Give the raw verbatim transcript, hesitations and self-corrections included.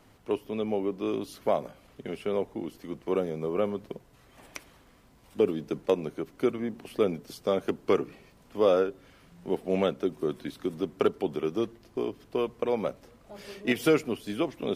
просто не мога да схвана. Имаше едно хубаво стихотворение на времето. Първите паднаха в кърви, последните станаха първи. Това е в момента, който искат да преподредат в този парламент. И всъщност изобщо не